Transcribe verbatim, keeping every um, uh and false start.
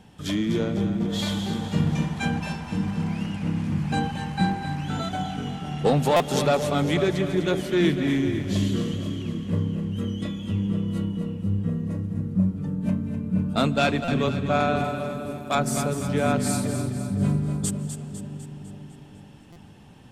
Dias. Com votos da família de vida feliz, andar e pilotar pássaro de aço,